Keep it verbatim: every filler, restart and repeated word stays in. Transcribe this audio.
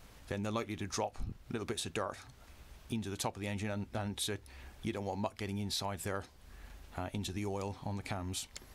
then they're likely to drop little bits of dirt into the top of the engine, and, and uh, you don't want muck getting inside there uh, into the oil on the cams.